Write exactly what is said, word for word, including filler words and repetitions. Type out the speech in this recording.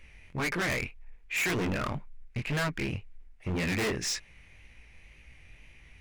Why gray? Surely no, it cannot be, and yet it is.